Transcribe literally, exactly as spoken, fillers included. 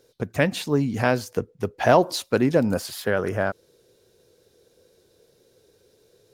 potentially has the, the pelts, but he doesn't necessarily have